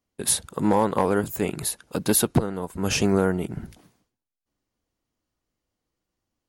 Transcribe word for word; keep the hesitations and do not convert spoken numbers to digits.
is, among other things, a discipline of machine learning.